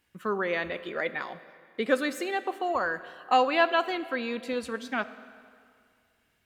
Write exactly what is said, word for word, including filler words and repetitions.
for Rhea and Nikki right now. Because we've seen it before. Oh, we have nothing for you two, so we're just gonna